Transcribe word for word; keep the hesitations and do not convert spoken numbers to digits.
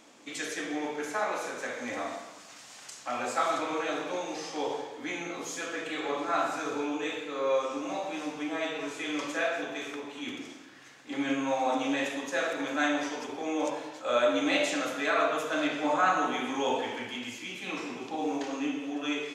І чи це було писалася ця книга, але саме головне в тому, що він все-таки одна з головних думок, він обвиняє дуже сильно церкву тих років. Іменно німецьку церкву. Ми знаємо, що духовно Німеччина стояла досить непогано в Європі. Тоді дійсно, що духовно вони були